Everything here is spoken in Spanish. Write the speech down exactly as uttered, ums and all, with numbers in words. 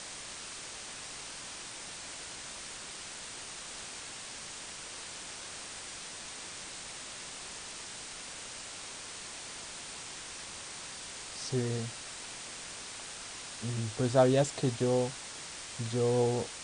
Sí, mm, pues sabías que yo, yo